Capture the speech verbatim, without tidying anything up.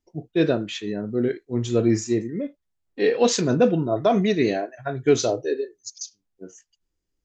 mutlu eden bir şey yani böyle oyuncuları izleyebilmek. E, Osimhen de bunlardan biri yani. Hani göz ardı edemeyiz.